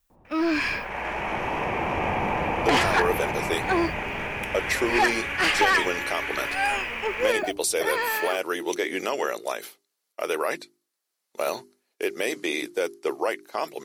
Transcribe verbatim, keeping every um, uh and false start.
The power of empathy. A truly genuine compliment. Many people say that flattery will get you nowhere in life. Are they right? Well, it may be that the right compliment